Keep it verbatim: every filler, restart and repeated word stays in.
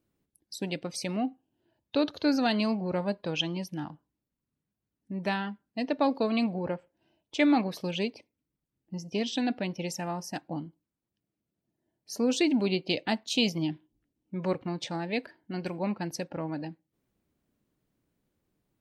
Судя по всему, тот, кто звонил Гурова, тоже не знал. «Да, это полковник Гуров. Чем могу служить?» Сдержанно поинтересовался он. «Служить будете отчизне», – буркнул человек на другом конце провода.